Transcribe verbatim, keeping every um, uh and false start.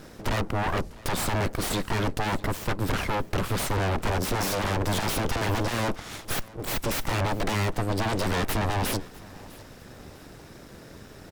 trápu a to jsem jako si řekl, že to je jako fakt vrchol profesionál práce s zlem, protože jsem to neviděl v té zprávě, kde to viděli diváci,